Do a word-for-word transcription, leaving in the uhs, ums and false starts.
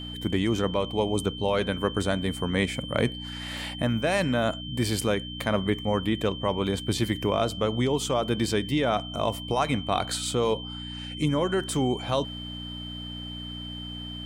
to the user about what was deployed and represent the information, right? And then uh, this is like kind of a bit more detailed probably and specific to us, but we also added this idea of plugin packs. So in order to help